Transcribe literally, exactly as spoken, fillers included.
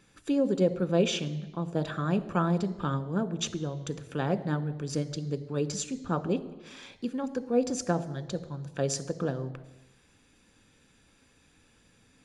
Feel the deprivation of that high pride and power which belonged to the flag, now representing the greatest republic, if not the greatest government upon the face of the globe.